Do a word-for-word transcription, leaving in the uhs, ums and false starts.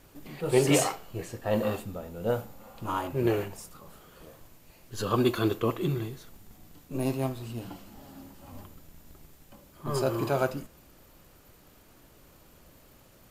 Das Wenn die, hier ist kein Elfenbein, oder? Nein. Nein. Ist drauf. Wieso haben die keine Dot-Inlays? Nee, die haben sie hier. Konzertgitarre, die